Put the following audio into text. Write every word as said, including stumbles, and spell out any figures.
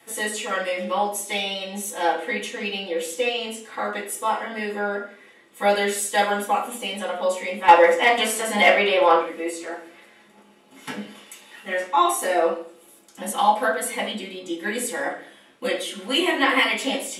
Assist to remove mold stains, uh, pre-treating your stains, carpet spot remover, for other stubborn spots and stains on upholstery and fabrics, and just as an everyday laundry booster. There's also this all-purpose heavy-duty degreaser, which we have not had a chance to